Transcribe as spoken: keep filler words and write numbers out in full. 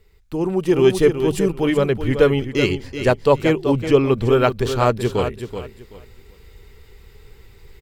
তরমুজে রয়েছে প্রচুর পরিমাণে ভিটামিন এ, যা ত্বকের ঔজ্জ্বল্য ধরে রাখতে সাহায্য করে।